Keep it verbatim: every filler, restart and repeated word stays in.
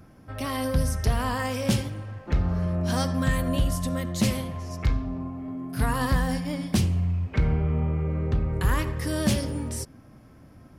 I was dying, hug my knees to my chest, crying. I couldn't.